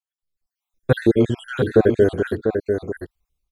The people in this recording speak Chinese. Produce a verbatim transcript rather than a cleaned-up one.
对对对对对对对。